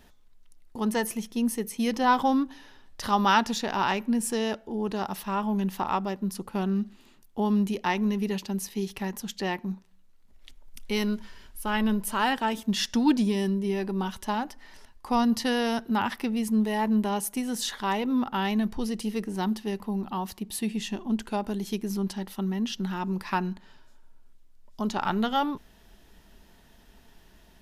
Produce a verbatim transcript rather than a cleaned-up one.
Grundsätzlich ging es jetzt hier darum, traumatische Ereignisse oder Erfahrungen verarbeiten zu können, um die eigene Widerstandsfähigkeit zu stärken. In seinen zahlreichen Studien, die er gemacht hat, konnte nachgewiesen werden, dass dieses Schreiben eine positive Gesamtwirkung auf die psychische und körperliche Gesundheit von Menschen haben kann. Unter anderem